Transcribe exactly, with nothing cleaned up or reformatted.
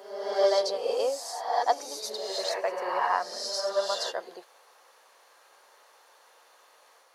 legend is, at least with respect to the hammers, the most roughly